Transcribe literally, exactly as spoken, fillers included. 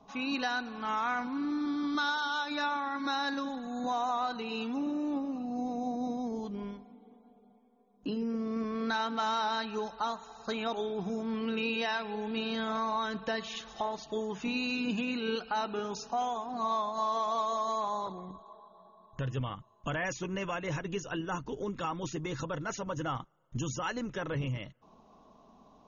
غافلا عما يعمل الظالمون إنما يؤخرهم ليوم تشخص فيه الأبصار। तर्जुमा, और ऐ सुनने वाले हरगिज अल्लाह को उन कामों से बेखबर न समझना जो जालिम कर रहे हैं।